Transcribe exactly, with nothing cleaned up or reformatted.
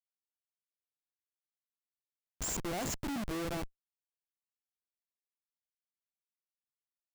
Связь прибора.